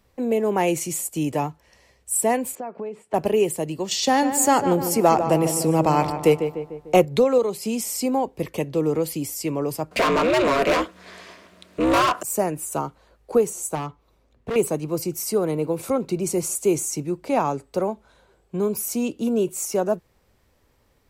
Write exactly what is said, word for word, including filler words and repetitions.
nemmeno mai esistita. Senza questa presa di coscienza non si va da nessuna parte. È dolorosissimo, perché è dolorosissimo, lo sappiamo a memoria, ma senza questa presa di posizione nei confronti di se stessi più che altro non si inizia da